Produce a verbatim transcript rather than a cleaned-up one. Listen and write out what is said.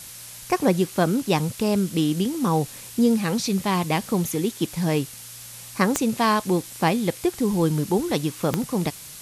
Các loại dược phẩm dạng kem bị biến màu nhưng hãng Sinpha đã không xử lý kịp thời. Hãng Sinpha buộc phải lập tức thu hồi mười bốn loại dược phẩm không đặc